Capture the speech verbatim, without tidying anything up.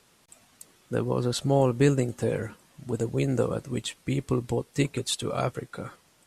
There was a small building there with a window at which people bought tickets to Africa.